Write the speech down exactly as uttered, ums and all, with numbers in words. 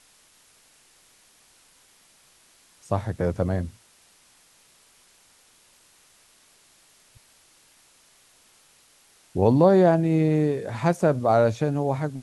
صح كده، تمام. والله يعني حسب، علشان هو حجمه